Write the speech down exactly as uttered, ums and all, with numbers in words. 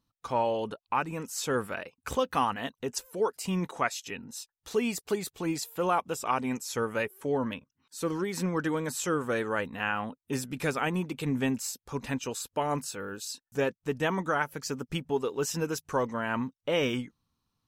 called Audience Survey. Click on it. It's fourteen questions. Please, please, please fill out this audience survey for me. So the reason we're doing a survey right now is because I need to convince potential sponsors that the demographics of the people that listen to this program, A,